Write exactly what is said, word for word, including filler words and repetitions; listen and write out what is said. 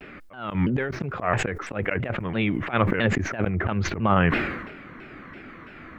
Um, there are some classics, like uh, definitely Final Fantasy seven comes to mind.